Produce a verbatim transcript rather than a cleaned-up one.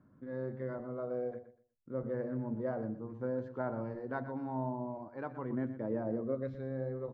que, que ganó la de lo que es el Mundial. Entonces, claro, era como, era por inercia ya. Yo creo que ese Euro